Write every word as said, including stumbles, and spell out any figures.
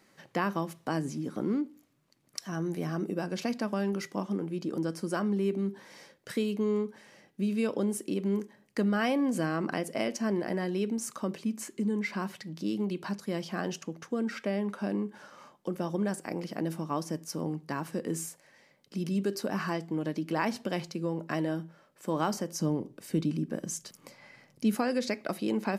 Darauf basieren. Ähm, wir haben über Geschlechterrollen gesprochen und wie die unser Zusammenleben prägen, wie wir uns eben gemeinsam als Eltern in einer Lebenskomplizinnenschaft gegen die patriarchalen Strukturen stellen können und warum das eigentlich eine Voraussetzung dafür ist, die Liebe zu erhalten oder die Gleichberechtigung eine Voraussetzung für die Liebe ist. Die Folge steckt auf jeden Fall